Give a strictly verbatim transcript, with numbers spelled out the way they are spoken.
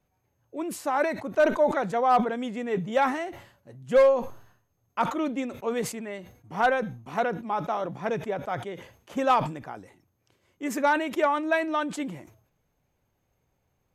उन सारे कुतर्कों का जवाब रमी जी ने दिया है जो अकरुद्दीन ओवैसी ने भारत भारत माता और भारतीयता के खिलाफ निकाले हैं। इस गाने की ऑनलाइन लॉन्चिंग है।